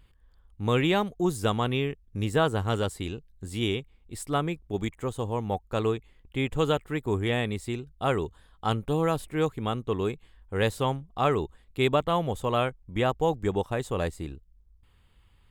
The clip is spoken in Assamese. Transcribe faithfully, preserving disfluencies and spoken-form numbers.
মৰিয়াম-উজ-জামানীৰ নিজা জাহাজ আছিল যিয়ে ইছলামিক পবিত্ৰ চহৰ মক্কালৈ তীৰ্থযাত্ৰী কঢ়িয়াই আনিছিল আৰু আন্তঃৰাষ্ট্ৰীয় সীমান্তলৈ ৰেচম আৰু কেইবাটাও মছলাৰ ব্যাপক ব্যৱসায় চলাইছিল।